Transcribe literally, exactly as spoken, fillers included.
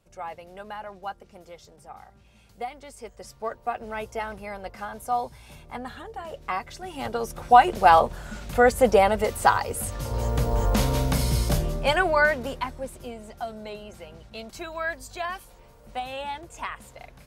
driving no matter what the conditions are. Then just hit the Sport button right down here in the console, and the Hyundai actually handles quite well for a sedan of its size. In a word, the Equus is amazing. In two words, Jeff, fantastic.